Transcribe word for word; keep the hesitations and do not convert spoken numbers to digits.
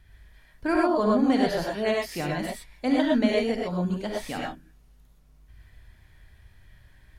provocó numerosas reacciones en los medios de comunicación.